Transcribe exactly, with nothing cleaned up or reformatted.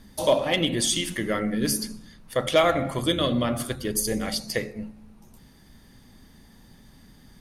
auch einiges schiefgegangen ist, verklagen Corinna und Manfred jetzt den Architekten.